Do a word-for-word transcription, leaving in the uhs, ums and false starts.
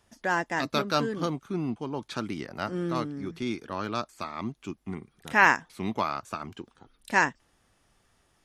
ตราการเพิ่มขึ้นเพิ่มขึ้นทั่วโลกเฉลี่ยนะก็อยู่ที่ร้อยละ สามจุดหนึ่ง ค่ะสูงกว่าสามจุดครับค่ะ